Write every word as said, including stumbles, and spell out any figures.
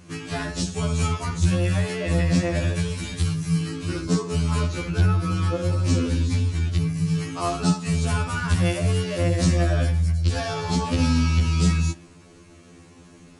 That's what someone said. The broken hearts of lovers are locked inside my head.